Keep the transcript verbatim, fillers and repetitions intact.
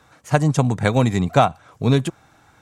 사진 첨부 백 원이 드니까 오늘 좀